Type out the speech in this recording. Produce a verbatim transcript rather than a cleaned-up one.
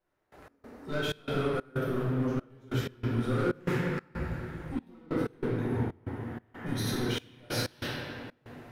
Lepsza droga, którą można do siebie zależy, i droga w kierunku miejscowości Piaski.